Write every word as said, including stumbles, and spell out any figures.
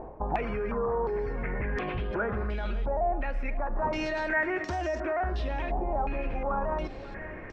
Ayoyo kweli mimi nampenda, sikatai ila nalipelekesha ya Mungu wa